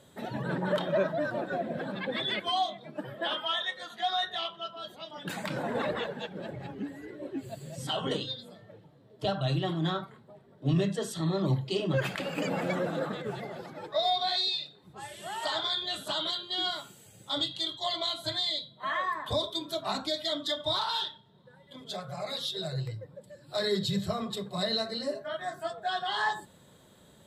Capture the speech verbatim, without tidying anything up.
त्या मालिकच गेलाय आपला भाषा सावळे त्या बाईला म्हणा उमेदचं सामान ओके म्हणा. ओ बाई सामान्य सामान्य आम्ही किरकोळ माणसं नाही. थोर तुमचं भाग्य की आमचे पाय तुमच्या दाराशी लागले. अरे जिथं आमचे पाय लागले